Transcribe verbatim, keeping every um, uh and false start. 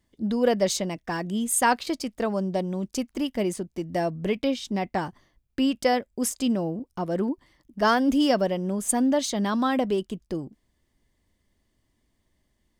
ದೂರದರ್ಶನಕ್ಕಾಗಿ ಸಾಕ್ಷ್ಯಚಿತ್ರವೊಂದನ್ನು ಚಿತ್ರೀಕರಿಸುತ್ತಿದ್ದ British ನಟ Peter Ustinov ಅವರು ಗಾಂಧೀ ಅವರನ್ನು ಸಂದರ್ಶನ ಮಾಡಬೇಕಿತ್ತು.